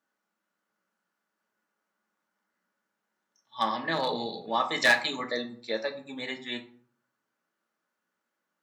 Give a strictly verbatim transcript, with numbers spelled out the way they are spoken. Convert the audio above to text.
हाँ, हमने वो वो वहाँ पे जाके ही होटल बुक किया था क्योंकि मेरे जो एक